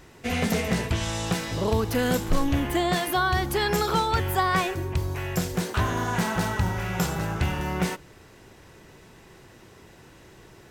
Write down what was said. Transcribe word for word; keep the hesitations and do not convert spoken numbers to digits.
Rote Punkte sollten rot sein.